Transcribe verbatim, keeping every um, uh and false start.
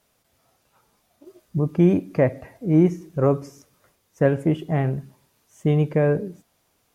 Bukky Ket is Rob's selfish and cynical